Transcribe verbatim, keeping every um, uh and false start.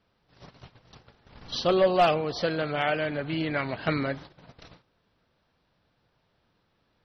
صلى الله وسلم على نبينا محمد